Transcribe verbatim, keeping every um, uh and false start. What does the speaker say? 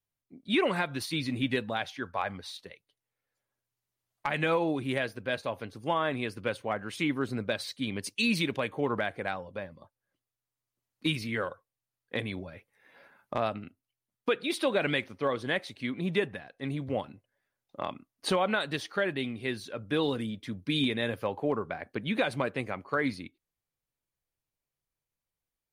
you don't have the season he did last year by mistake. I know he has the best offensive line, he has the best wide receivers, and the best scheme. It's easy to play quarterback at Alabama. Easier, anyway. Um, but you still got to make the throws and execute, and he did that, and he won. Um, so I'm not discrediting his ability to be an N F L quarterback, but you guys might think I'm crazy.